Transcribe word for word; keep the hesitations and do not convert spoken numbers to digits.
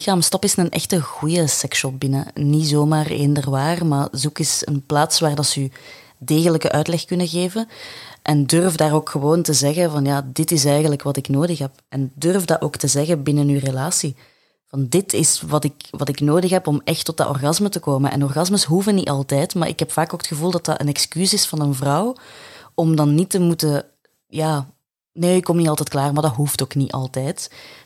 Ja, stop eens een echte goede seksshop binnen. Niet zomaar eenderwaar, maar zoek eens een plaats waar dat ze je degelijke uitleg kunnen geven. En durf daar ook gewoon te zeggen van ja, dit is eigenlijk wat ik nodig heb. En durf dat ook te zeggen binnen je relatie. Van dit is wat ik, wat ik nodig heb om echt tot dat orgasme te komen. En orgasmes hoeven niet altijd, maar ik heb vaak ook het gevoel dat dat een excuus is van een vrouw om dan niet te moeten... Ja, nee, ik kom niet altijd klaar, maar dat hoeft ook niet altijd.